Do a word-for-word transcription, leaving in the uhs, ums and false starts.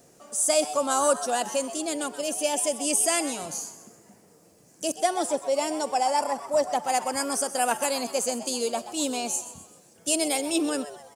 seis coma ocho. Argentina no crece hace diez años. ¿Qué estamos esperando para dar respuestas, para ponernos a trabajar en este sentido? Y las pymes tienen el mismo